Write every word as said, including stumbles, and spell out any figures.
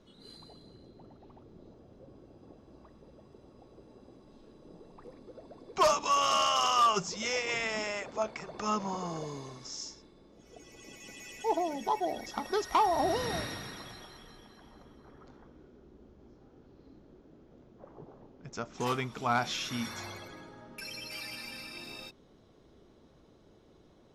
Bubbles! Yeah! Fucking bubbles! Oh, bubbles! Have this power! It's a floating glass sheet.